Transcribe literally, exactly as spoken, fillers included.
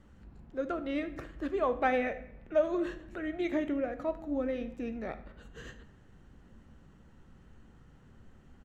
แล้วตอนนี้ถ้าพี่ออกไปอ่ะแล้วมันไม่มีใครดูแลครอบครัวเลยจริงๆอ่ะ